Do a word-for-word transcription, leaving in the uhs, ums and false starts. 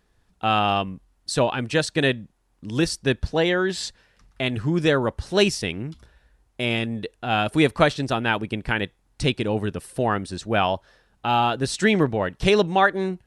Um, so I'm just going to list the players and who they're replacing. And uh, if we have questions on that, we can kind of take it over the forums as well. Uh, the streamer board, Caleb Martin,